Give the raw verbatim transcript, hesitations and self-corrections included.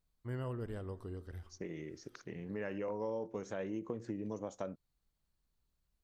A mí me volvería loco, yo creo. Sí, sí, sí. Mira, yo pues ahí coincidimos bastante.